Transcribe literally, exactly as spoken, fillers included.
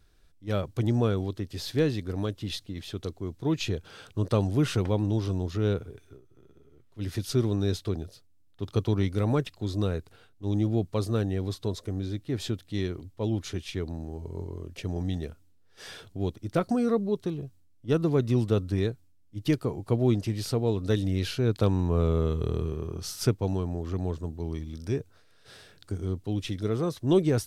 Я понимаю вот эти связи грамматические и все такое прочее, но там выше вам нужен уже квалифицированный эстонец. Тот, который и грамматику знает, но у него познание в эстонском языке все-таки получше, чем, чем у меня. Вот. И так мы и работали. Я доводил до «Д». И те, кого интересовало дальнейшее, там э, с «Ц», по-моему, уже можно было или «Д» получить гражданство, многие